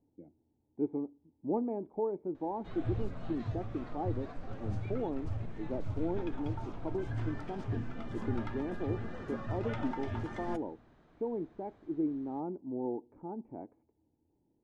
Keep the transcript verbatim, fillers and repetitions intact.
Yeah. This one, one man's chorus has lost the difference between sex and private, and porn is that porn is meant for public consumption. It's an example for other people to follow. Showing sex is a non-moral context